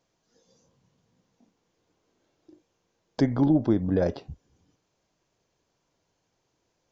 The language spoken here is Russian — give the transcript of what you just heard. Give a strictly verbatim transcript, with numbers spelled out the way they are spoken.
ты глупый блядь